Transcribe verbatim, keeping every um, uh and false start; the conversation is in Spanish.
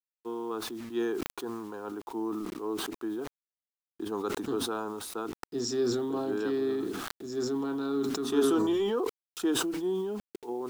así bien, que me vale cool o se pilla, y son gaticos sanos, tal. Y si es un man que, si es un man adulto. Si es un niño, si es un niño o